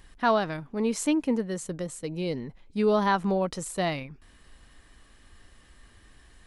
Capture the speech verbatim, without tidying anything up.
However, when you sink into this abyss again, you will have more to say.